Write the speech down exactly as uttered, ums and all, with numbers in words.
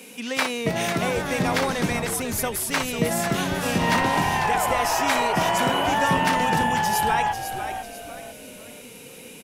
Live. Everything I wanted, man, it seems so serious. Mm-hmm. That's that shit. So if we gon' do it, do it just like, just like.